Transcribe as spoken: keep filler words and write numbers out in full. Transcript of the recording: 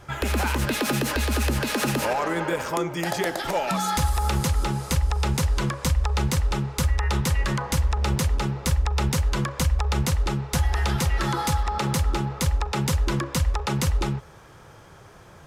آرون دهخان دی جی پاس.